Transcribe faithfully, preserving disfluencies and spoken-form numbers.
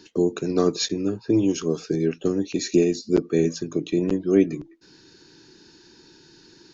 spoke, and noticing nothing unusual, he returned his gaze to the page and continued reading.